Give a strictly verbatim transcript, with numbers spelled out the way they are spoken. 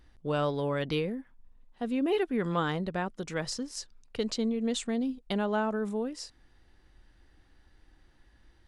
"Well, Laura dear, have you made up your mind about the dresses?" continued Miss Rennie in a louder voice.